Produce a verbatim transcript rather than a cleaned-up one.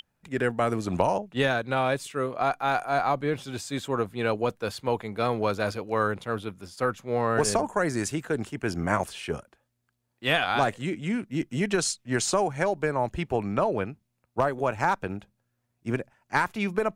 to get everybody that was involved. Yeah, no, it's true. I, I, I'll be interested to see sort of, you know, what the smoking gun was, as it were, in terms of the search warrant. What's and, so crazy is he couldn't keep his mouth shut. Yeah. Like, I, you, you, you, you just, you're so hell-bent on people knowing, right, what happened, even after you've been a